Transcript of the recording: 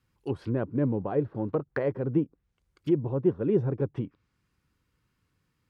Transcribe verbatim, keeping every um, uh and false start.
اس نے اپنے mobile phone پر قے کر دی۔ یہ بہت ہی غلیظ حرکت تھی۔